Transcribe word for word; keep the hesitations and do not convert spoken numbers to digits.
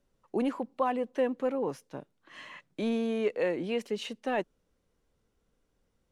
У них упали темпы роста. И э, если считать